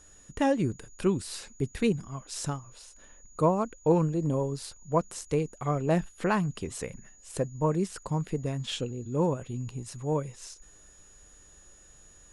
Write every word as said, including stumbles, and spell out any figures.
Tell you the truth, between ourselves, God only knows what state our left flank is in, said Boris confidentially, lowering his voice.